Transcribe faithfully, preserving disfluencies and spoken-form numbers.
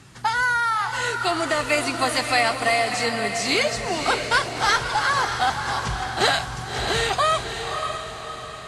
Ah, como da vez em que você foi à praia de nudismo?